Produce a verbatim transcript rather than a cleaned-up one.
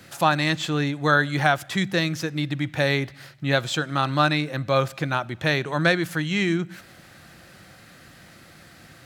financially where you have two things that need to be paid and you have a certain amount of money and both cannot be paid. Or maybe for you,